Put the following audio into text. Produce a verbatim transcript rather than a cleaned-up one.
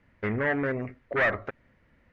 nomen cuarta.